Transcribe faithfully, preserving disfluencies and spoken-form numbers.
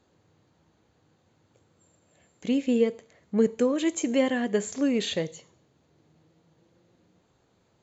привет мы тоже тебя рада слышать